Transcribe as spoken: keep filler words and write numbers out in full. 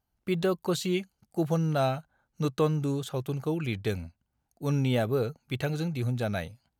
पिदक्कोझी कुभुन्ना नुटन्डु सावथुनखौ लिरदों, उननियाबो बिथांजों दिहुनजानाय।